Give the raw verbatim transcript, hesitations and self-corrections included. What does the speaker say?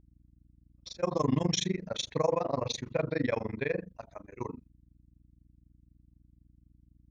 La seu del nunci es troba a la ciutat de Yaoundé, a Camerun.